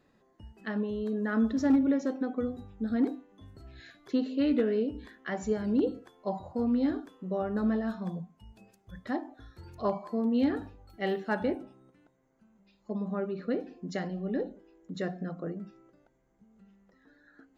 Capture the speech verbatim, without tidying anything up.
আমি নামটো জানিবলৈ যত্ন কৰোঁ নহয় নে ঠিক সেইদৰে আজি আমি অসমীয়া বৰ্ণমালাসমূহ অৰ্থাৎ অসমীয়া এলফাবেট সমূহৰ বিষয়ে জানিবলৈ যত্ন কৰিম